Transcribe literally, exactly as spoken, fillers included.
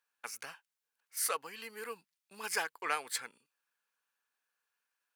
हाँस्दा सबैले मेरो मजाक उडाउँछन्।